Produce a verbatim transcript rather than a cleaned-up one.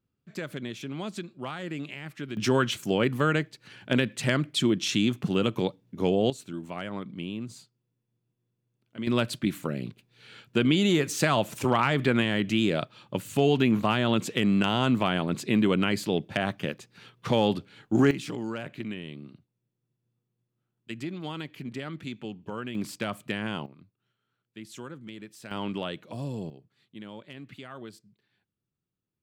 definition, wasn't rioting after the George Floyd verdict an attempt to achieve political goals through violent means? I mean, let's be frank. The media itself thrived on the idea of folding violence and nonviolence into a nice little packet called racial reckoning. They didn't want to condemn people burning stuff down. They sort of made it sound like, oh, you know, N P R was